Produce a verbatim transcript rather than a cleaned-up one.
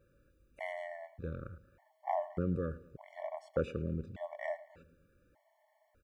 And uh, I remember we had a special moment together.